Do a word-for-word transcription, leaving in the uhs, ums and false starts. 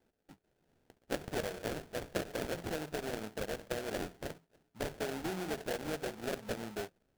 Dopo un lungo periodo di abbandono